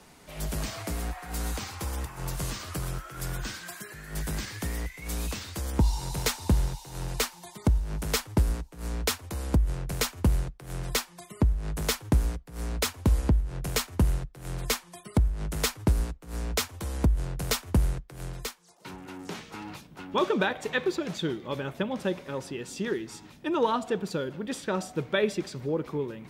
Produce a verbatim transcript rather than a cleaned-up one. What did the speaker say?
Welcome back to episode two of our Thermaltake L C S series. In the last episode, we discussed the basics of water cooling,